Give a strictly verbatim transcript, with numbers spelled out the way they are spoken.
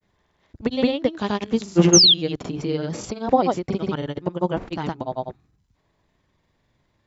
Millennium the country is usually uh, Singapore is sitting on a demographic time bomb.